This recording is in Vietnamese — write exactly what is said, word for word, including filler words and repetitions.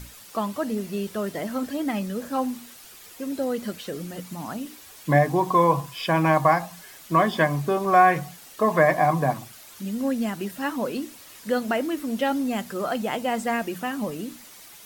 Còn có điều gì tồi tệ hơn thế này nữa không? Chúng tôi thực sự mệt mỏi. Mẹ của cô, Shana Park, nói rằng tương lai có vẻ ảm đạm. Những ngôi nhà bị phá hủy, gần bảy mươi phần trăm nhà cửa ở dải Gaza bị phá hủy.